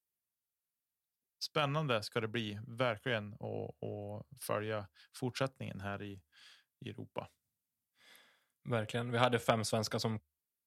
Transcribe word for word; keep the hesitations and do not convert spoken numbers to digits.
Spännande ska det bli verkligen och, och följa fortsättningen här i, i Europa. Verkligen. Vi hade fem svenskar som